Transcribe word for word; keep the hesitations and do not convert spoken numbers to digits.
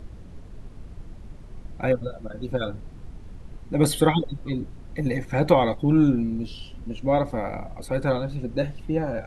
ايوه، لا ما دي فعلا. لا بس بصراحه ال- ال- اللي افهاته على طول، مش مش بعرف اسيطر على نفسي في الضحك فيها.